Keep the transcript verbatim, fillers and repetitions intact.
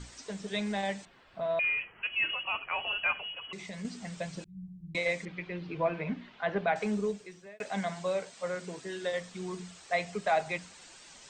considering that uh, and considering the cricket is evolving, as a batting group, is there a number or a total that you would like to target